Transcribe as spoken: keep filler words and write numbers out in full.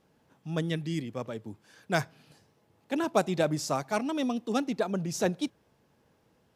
menyendiri, Bapak Ibu. Nah, kenapa tidak bisa? Karena memang Tuhan tidak mendesain kita